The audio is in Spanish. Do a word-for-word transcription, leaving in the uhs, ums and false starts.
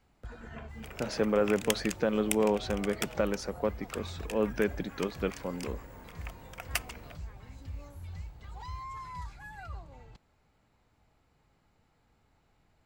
Las hembras depositan los huevos en vegetales acuáticos o detritos del fondo.